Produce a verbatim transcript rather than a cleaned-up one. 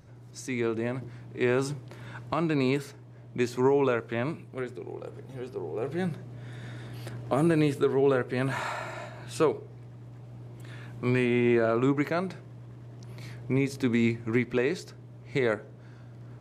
sealed in is underneath this roller pin. Where is the roller pin? Here's the roller pin. Underneath the roller pin. So the uh, lubricant needs to be replaced here